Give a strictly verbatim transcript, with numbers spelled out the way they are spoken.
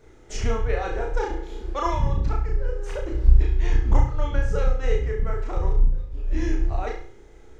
पे आ जाता है, रो रो थक जाता है, घुटनों में सर दे के बैठा रो। आज